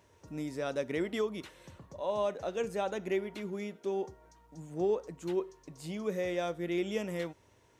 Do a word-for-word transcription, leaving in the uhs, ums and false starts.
इतनी ज़्यादा ग्रेविटी होगी, और अगर ज़्यादा ग्रेविटी हुई तो वो जो जीव है या फिर एलियन है